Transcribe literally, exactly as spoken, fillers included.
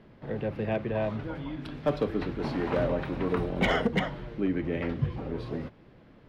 we're definitely happy to have him. How tough is it to see a guy like Roberto Luongo leave a game, obviously?